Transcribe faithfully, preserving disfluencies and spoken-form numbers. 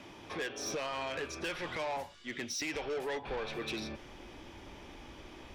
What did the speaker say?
It's uh, it's difficult. You can see the whole road course, which is